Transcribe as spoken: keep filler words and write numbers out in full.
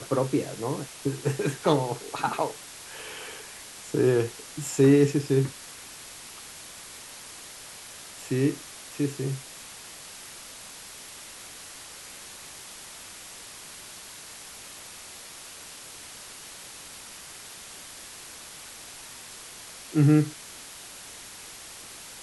propias, ¿no? Es como, wow. Sí, sí, sí, sí. Sí, sí, sí. Ujú.